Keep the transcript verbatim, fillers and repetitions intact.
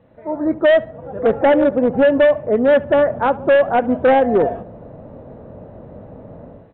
Públicos que están infringiendo en este acto arbitrario.